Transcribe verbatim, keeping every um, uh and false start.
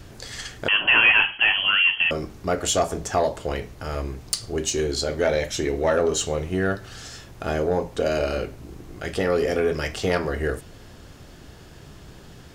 Um, Microsoft IntelliPoint, um, which is, I've got actually a wireless one here. I won't, uh, I can't really edit in my camera here.